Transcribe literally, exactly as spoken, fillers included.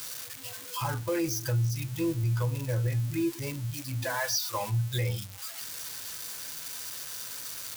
Harper is considering becoming a referee when he retires from playing.